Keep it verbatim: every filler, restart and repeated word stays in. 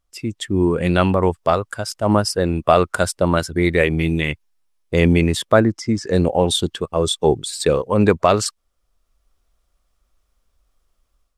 to a number of bulk customers, and bulk customers really, I mean, uh, uh, municipalities and also to households. So on the bulk